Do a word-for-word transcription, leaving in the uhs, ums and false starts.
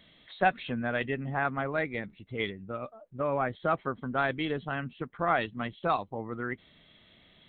exception that I didn't have my leg amputated. Though, though I suffer from diabetes, I am surprised myself over the